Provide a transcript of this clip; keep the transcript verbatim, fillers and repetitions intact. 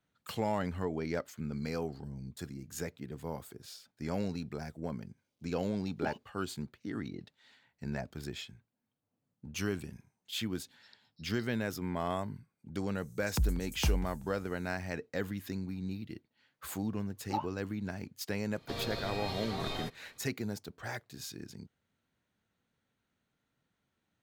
clawing her way up from the mailroom to the executive office, the only black woman, the only black person, period, in that position. Driven. She was driven as a mom, doing her best to make sure my brother and I had everything we needed. Food on the table every night, staying up to check our homework and taking us to practices. And